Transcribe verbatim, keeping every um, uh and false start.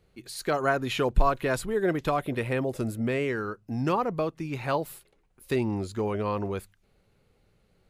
Scott Radley Show podcast. We are going to be talking to Hamilton's mayor, not about the health things going on with